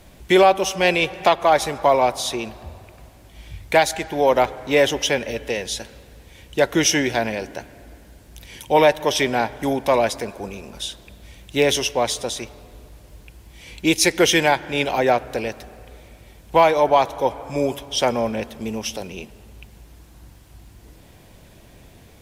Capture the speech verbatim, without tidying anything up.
Pilatus meni takaisin palatsiin, käski tuoda Jeesuksen eteensä ja kysyi häneltä, oletko sinä juutalaisten kuningas? Jeesus vastasi, itsekö sinä niin ajattelet, vai ovatko muut sanoneet minusta niin?